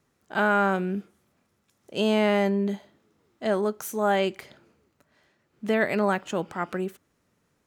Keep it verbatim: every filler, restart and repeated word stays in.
Um, and it looks like their intellectual property